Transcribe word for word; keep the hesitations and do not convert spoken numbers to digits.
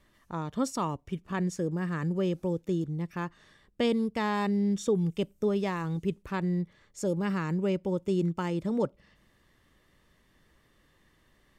ทดสอบผลิตภัณฑ์เสริมอาหารเวย์โปรตีนนะคะเป็นการสุ่มเก็บตัวอย่างผลิตภัณฑ์เสริมอาหารเวย์โปรตีนไปทั้งหมด